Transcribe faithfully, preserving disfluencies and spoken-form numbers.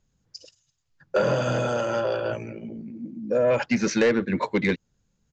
Ähm, ach, dieses Label mit dem Krokodil.